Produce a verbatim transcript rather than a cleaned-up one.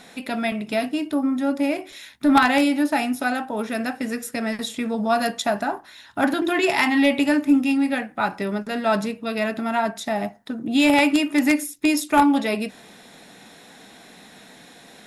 Recommend किया कि तुम जो थे, तुम्हारा ये जो साइंस वाला पोर्शन था, फिजिक्स केमिस्ट्री, वो बहुत अच्छा था। और तुम थोड़ी एनालिटिकल थिंकिंग भी कर पाते हो, मतलब लॉजिक वगैरह तुम्हारा अच्छा है, तो ये है कि फिजिक्स भी स्ट्रांग हो जाएगी।